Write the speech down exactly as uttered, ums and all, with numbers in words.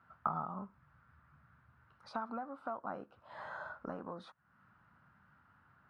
Um, so I've never felt like labels